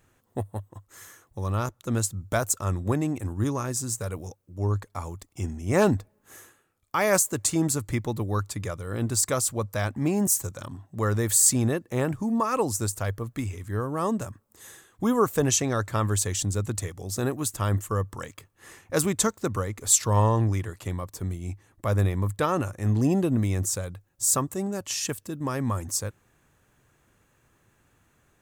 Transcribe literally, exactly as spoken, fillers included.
Well, an optimist bets on winning and realizes that it will work out in the end. I asked the teams of people to work together and discuss what that means to them, where they've seen it, and who models this type of behavior around them. We were finishing our conversations at the tables, and it was time for a break. As we took the break, a strong leader came up to me by the name of Donna and leaned into me and said something that shifted my mindset.